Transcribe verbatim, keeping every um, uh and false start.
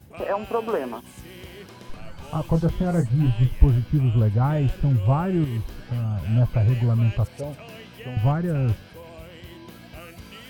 é um problema. Ah, quando a senhora diz dispositivos legais, são vários, ah, nessa regulamentação, são várias